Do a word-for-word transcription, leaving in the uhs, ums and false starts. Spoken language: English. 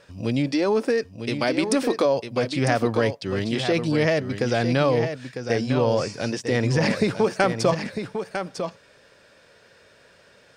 When you deal with it, it might be difficult, it, it but you have a breakthrough. And you're shaking your head because I know that you all understand exactly what I'm talking about.